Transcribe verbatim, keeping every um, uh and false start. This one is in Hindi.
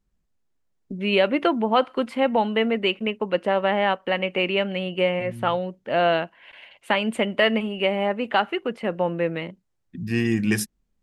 जी, अभी तो बहुत कुछ है बॉम्बे में देखने को बचा हुआ है। आप प्लानिटेरियम नहीं गए हैं, हम्म, साउथ साइंस सेंटर नहीं गए हैं, अभी काफी कुछ है बॉम्बे में। जी, लिस्ट